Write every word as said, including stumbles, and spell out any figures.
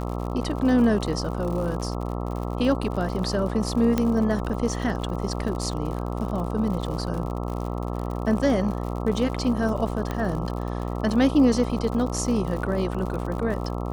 He took no notice of her words. He occupied himself in smoothing the nap of his hat with his coat sleeve for half a minute or so. And then, rejecting her offered hand, and making as if he did not see her grave look of regret,